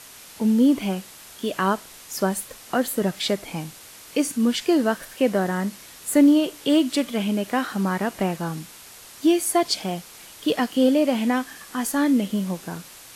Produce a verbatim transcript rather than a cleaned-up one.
امید ہے کہ آپ سوستھ اور سرکشت ہیں۔ اس مشکل وقت کے دوران سنیے ایک جٹ رہنے کا ہمارا پیغام۔ یہ سچ ہے کہ اکیلے رہنا آسان نہیں ہوگا،